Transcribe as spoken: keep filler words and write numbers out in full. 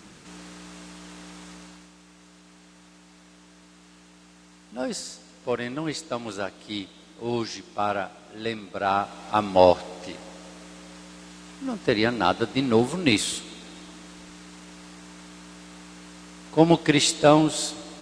Nós, porém, não estamos aqui hoje para lembrar a morte. Não teria nada de novo nisso. Como cristãos,